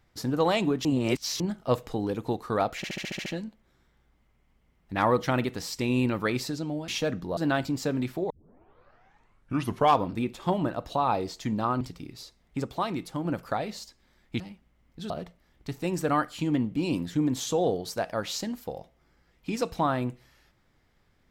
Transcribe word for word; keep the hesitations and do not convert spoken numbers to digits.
Listen to the language of political corruption. And now we're trying to get the stain of racism away. Shed blood in nineteen seventy-four. Here's the problem. The atonement applies to non-entities. He's applying the atonement of Christ He's blood to things that aren't human beings, human souls that are sinful. He's applying